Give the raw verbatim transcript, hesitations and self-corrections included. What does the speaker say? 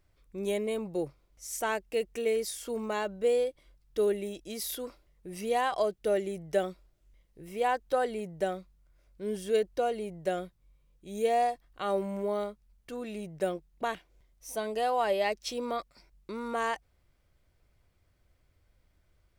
Nyenembo sakekle sumabe toli isu via otolidan via tolidan nzue tolidan ye awan tulidan kpa sange waya tshima nma